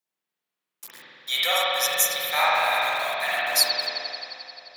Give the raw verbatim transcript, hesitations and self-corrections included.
Jedoch besitzt die Farbe immer nur eine Auswirkung.